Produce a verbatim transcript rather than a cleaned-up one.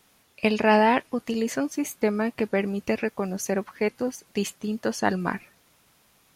El radar utiliza un sistema que permite reconocer objetos distintos al mar.